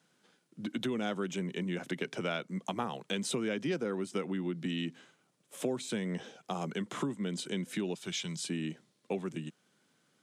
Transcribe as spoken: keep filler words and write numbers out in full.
do an average and, and you have to get to that amount. And so the idea there was that we would be forcing um, improvements in fuel efficiency over the years.